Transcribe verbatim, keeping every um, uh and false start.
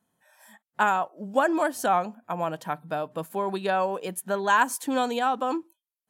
Uh, one more song I want to talk about before we go. It's the last tune on the album.